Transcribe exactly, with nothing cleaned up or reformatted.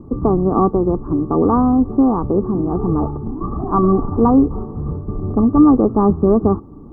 訂閱我哋嘅頻道啦 ，share 俾朋友同埋按 like。咁今日嘅介紹咧就〜